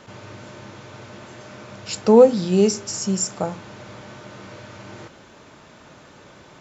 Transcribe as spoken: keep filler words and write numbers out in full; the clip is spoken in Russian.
что есть сиська